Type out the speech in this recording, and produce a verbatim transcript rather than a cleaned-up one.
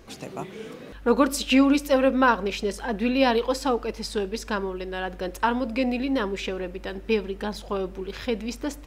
ხდება. Როგორც ჟიურის წევრებმა აღნიშნეს, ადვილი არ იყო საუკეთესოების გამოვლენა, რადგან წარმოდგენილი ნამუშევრებიდან ბევრი განსხვავებული ხედვის და